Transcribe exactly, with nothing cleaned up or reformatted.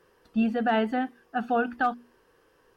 Diese Weise erfolgt auch